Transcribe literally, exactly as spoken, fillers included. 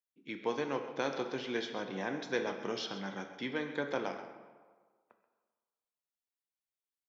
Hi poden optar totes les variants de la prosa narrativa en català.